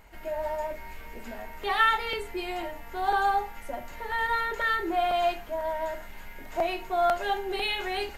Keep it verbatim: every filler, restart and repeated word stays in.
God, cause my God is beautiful. So I put on my makeup and pray for a miracle.